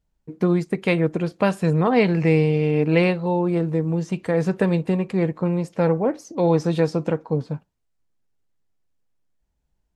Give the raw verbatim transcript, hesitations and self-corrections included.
Tú viste que hay otros pases, ¿no? El de Lego y el de música. ¿Eso también tiene que ver con Star Wars? ¿O eso ya es otra cosa?